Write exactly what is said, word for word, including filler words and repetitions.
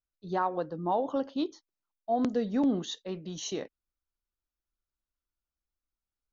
jouwe de mooglikheid om de jûnsedysje.